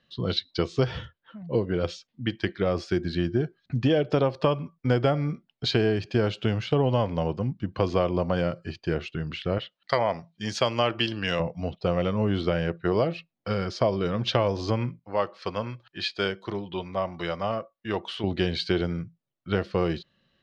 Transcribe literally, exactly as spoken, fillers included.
açıkçası. O biraz bir tık rahatsız ediciydi. Diğer taraftan neden şeye ihtiyaç duymuşlar onu anlamadım. Bir pazarlamaya ihtiyaç duymuşlar. Tamam, insanlar bilmiyor muhtemelen, o yüzden yapıyorlar. Ee, sallıyorum, Charles'ın vakfının işte kurulduğundan bu yana yoksul gençlerin refahı için